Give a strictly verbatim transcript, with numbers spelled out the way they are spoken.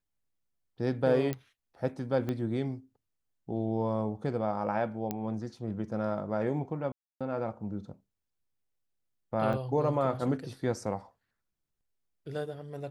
ابتديت بقى ايه، اه. في حته بقى الفيديو جيم و- وكده بقى العاب، وما نزلتش من البيت. انا بقى يومي كله ان انا قاعد على الكمبيوتر. اه، فالكوره ممكن ما عشان كملتش كده. فيها الصراحه. لا ده يا عم، انا